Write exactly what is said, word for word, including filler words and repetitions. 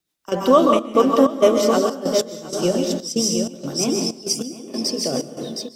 Actualment compta amb deu sales d'exposicions, cinc permanents i cinc transitòries.